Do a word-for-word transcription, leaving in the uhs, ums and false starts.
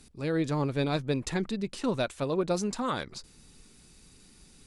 Larry Donovan, I've been tempted to kill that fellow a dozen times.